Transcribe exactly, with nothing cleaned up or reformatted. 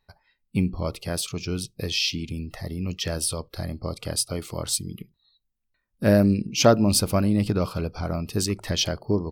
این پادکست رو جز شیرین ترین و جذاب ترین پادکست های فارسی میدونیم. شاید منصفانه اینه که داخل پرانتز یک تشکر